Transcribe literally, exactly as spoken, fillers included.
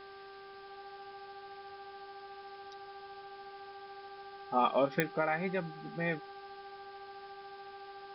हाँ, और फिर कढ़ाई जब मैं